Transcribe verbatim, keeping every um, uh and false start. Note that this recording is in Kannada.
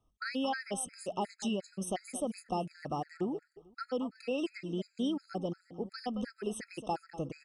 ಕೆಆರ್ಎಸ್ಗೆ ಅರ್ಜಿಯನ್ನು ಸಲ್ಲಿಸಬೇಕಾಗಿರಬಾರದು. ಅವರು ಕೇಳಿದಲ್ಲಿ ನೀವು ಅದನ್ನು ಉಪಲಬ್ಧಗೊಳಿಸಬೇಕಾಗುತ್ತದೆ.